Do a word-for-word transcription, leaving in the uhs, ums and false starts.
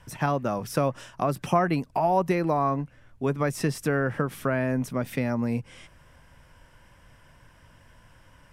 It's hell though. So I was partying all day long with my sister, her friends, my family.